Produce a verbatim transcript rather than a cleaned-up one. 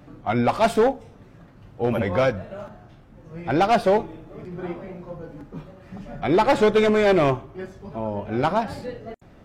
Ang lakas oh. Oh my God. Ang lakas oh. Ang lakas oh. Tingnan mo yan oh. Oh, ang lakas.